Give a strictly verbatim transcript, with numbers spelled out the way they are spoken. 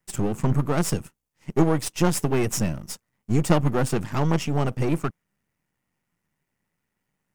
tool from Progressive. It works just the way it sounds. You tell Progressive how much you want to pay for